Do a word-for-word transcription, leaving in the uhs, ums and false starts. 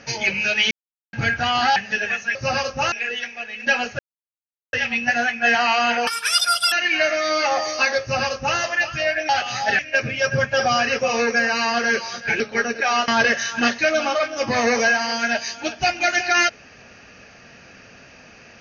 ഇന്ന് നീ രണ്ട് ദിവസം സുഹൃത്താൻ കഴിയുമ്പോ നിന്റെ അവസ്ഥയും ഇങ്ങനെ തന്നെയാണോ? അടുത്ത ഭർത്താവിനെ തേടുക. രണ്ട് പ്രിയപ്പെട്ട ഭാര്യ പോവുകയാണ്, കളി കൊടുക്കാറ് മക്കള് മറന്നു പോവുകയാണ്, മുത്തം കൊടുക്കാൻ